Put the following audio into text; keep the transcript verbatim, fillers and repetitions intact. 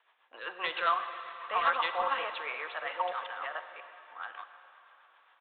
Neutral. They have a whole history of your that I don't know. Yeah, that's well, I don't know.